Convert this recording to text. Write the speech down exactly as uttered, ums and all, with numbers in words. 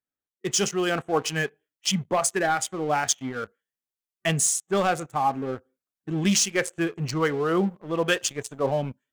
It's just really unfortunate. She busted ass for the last year and still has a toddler. At least she gets to enjoy Rue a little bit. She gets to go home